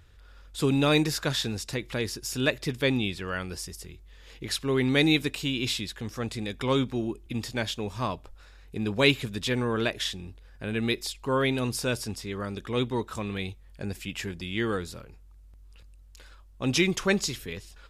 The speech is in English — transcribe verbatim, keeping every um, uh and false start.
saw nine discussions take place at selected venues around the city, exploring many of the key issues confronting a global international hub in the wake of the general election and amidst growing uncertainty around the global economy and the future of the Eurozone. On June twenty-fifth,